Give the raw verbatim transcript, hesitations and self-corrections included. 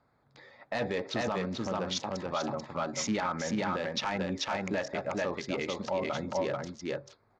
Er wird zusammen von der Stadtverwaltung Xiamen und der Chinese Athletic Association organisiert.